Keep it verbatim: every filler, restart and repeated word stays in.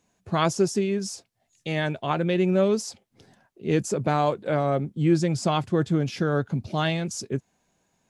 processes and automating those. It's about um, using software to ensure compliance. It's